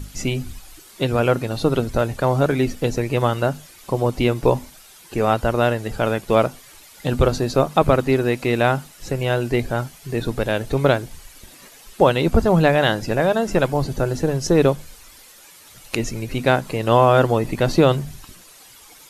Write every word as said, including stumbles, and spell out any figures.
¿sí? El valor que nosotros establezcamos de release es el que manda como tiempo que va a tardar en dejar de actuar el proceso a partir de que la señal deja de superar este umbral. Bueno, y después tenemos la ganancia. La ganancia la podemos establecer en cero, que significa que no va a haber modificación